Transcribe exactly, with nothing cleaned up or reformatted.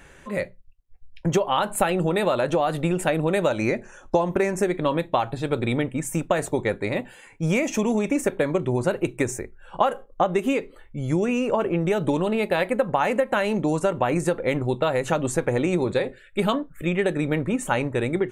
है जो आज साइन होने वाला है, जो आज डील साइन होने वाली है, कॉम्प्रिहेंसिव इकोनॉमिक पार्टनरशिप एग्रीमेंट की, सीपा इसको कहते हैं, ये शुरू हुई थी सितंबर दो हज़ार इक्कीस से। और अब देखिए यूएई और इंडिया दोनों ने ये कहा कि बाय द टाइम दो हज़ार बाईस जब एंड होता है, शायद उससे पहले ही हो जाए, कि हम फ्री ट्रेड एग्रीमेंट भी साइन करेंगे